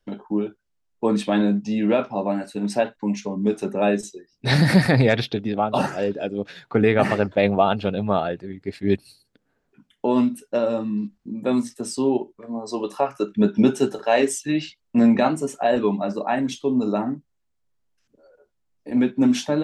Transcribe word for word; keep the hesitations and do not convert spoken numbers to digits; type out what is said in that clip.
cool. Und ich meine, die Rapper waren ja zu dem Zeitpunkt schon Mitte dreißig. Ja, das stimmt, die waren schon alt. Also Kollege von Bang waren schon immer alt, irgendwie gefühlt. Und ähm, wenn man sich das so, wenn man so betrachtet, mit Mitte dreißig ein ganzes Album, also eine Stunde lang, mit einem schnellen